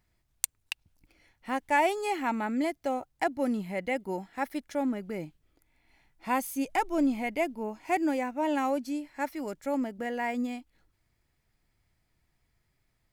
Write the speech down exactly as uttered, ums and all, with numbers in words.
Ha kae nye ha mamlɛtɔ Ebony Hedego hafi trɔ megbe? Ha si Ebony Hedego henɔ Yaʋalawo dzi hafi wòtrɔ megbe lae nye